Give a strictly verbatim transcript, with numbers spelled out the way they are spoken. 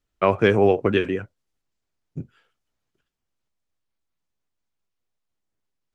Ok, o joyería.